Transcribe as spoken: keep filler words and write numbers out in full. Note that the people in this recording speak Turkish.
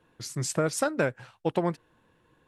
istersen de otomatik